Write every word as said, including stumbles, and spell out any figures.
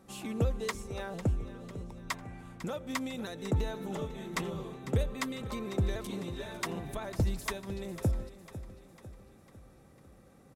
She know this, yeah. No be me, not the devil. Mm. Baby, me give me level. Mm. Five, six, seven, eight.